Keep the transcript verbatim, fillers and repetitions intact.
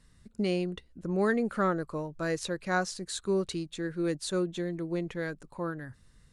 Named The Morning Chronicle by a sarcastic schoolteacher who had sojourned a winter at the corner.